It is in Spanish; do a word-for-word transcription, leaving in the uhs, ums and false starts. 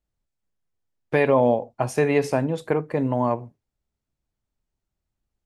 pero hace diez años creo que no, hab-